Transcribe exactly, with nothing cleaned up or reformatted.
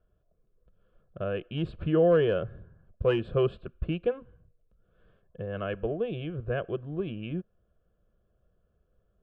Uh, East Peoria plays host to Pekin, and I believe that would leave